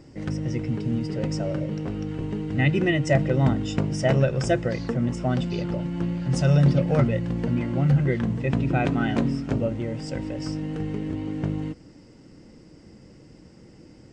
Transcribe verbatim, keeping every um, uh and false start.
as it continues to accelerate. ninety minutes after launch, the satellite will separate from its launch vehicle and settle into orbit a mere one hundred fifty-five miles above the Earth's surface.